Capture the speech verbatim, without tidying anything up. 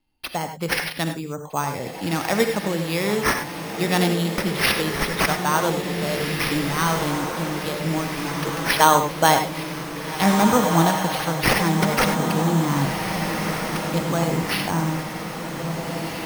that this is going to be required. You know, every couple of years, you're going to need to space yourself out a little bit and zoom out and, and get more connected with yourself. But I remember one of the first times I started doing that, it was um,